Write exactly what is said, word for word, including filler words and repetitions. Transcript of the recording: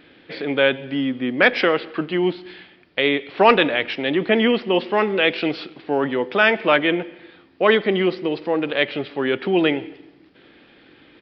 in that the, the matchers produce a front-end action. And you can use those front-end actions for your Clang plugin, or you can use those front-end actions for your tooling.